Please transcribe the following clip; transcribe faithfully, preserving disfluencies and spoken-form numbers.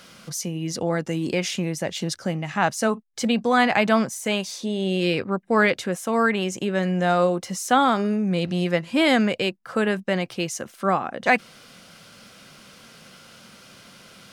or the issues that she was claimed to have. So to be blunt, I don't think he reported it to authorities, even though to some, maybe even him, it could have been a case of fraud. I